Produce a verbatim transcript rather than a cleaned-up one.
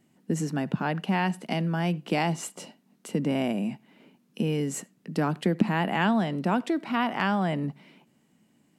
This is my podcast, and my guest today is Doctor Pat Allen. Doctor Pat Allen